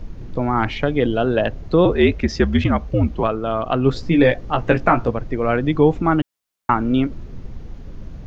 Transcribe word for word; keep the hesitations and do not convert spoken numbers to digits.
Tomascia che l'ha letto e che si avvicina appunto al, allo stile altrettanto particolare di Kaufman, anni